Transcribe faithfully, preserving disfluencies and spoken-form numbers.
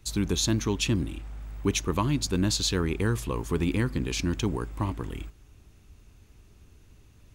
through the central chimney, which provides the necessary airflow for the air conditioner to work properly.